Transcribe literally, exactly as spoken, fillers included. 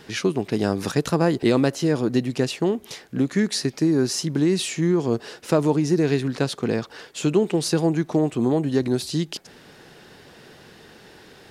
les choses. Donc là, il y a un vrai travail. Et en matière d'éducation, le C U C s'était ciblé sur favoriser les résultats scolaires. Ce dont on s'est rendu compte au moment du diagnostic,